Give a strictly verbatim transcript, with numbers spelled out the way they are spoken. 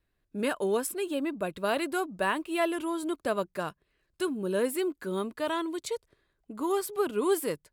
مےٚ اوس نہٕ ییمہ بٹہ وارِ دۄہ بنٛک یلہٕ روزنک توقع، تہٕ ملٲزم کٲم کران وٕچھتھ گوس بہٕ رُوزتھ۔